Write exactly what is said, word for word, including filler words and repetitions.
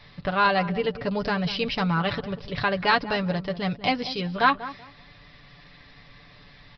מטרה להגדיל את כמות האנשים שהמערכת מצליחה לגעת בהם ולתת להם איזושהי עזרה.